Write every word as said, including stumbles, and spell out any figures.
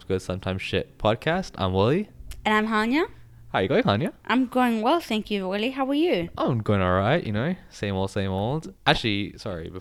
Good Sometimes Shit podcast. I'm Willie. And I'm Hanya. How are you going, Hanya? I'm going well, thank you, Willie. How are you? I'm going alright, you know. Same old, same old. Actually, sorry,